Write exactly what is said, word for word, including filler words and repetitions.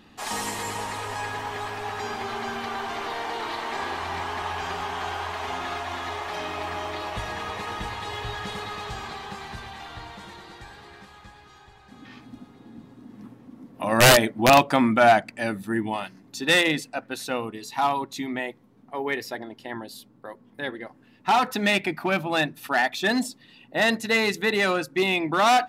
All right, welcome back, everyone. Today's episode is how to make, oh, wait a second, the camera's broke. There we go. How to make equivalent fractions. And today's video is being brought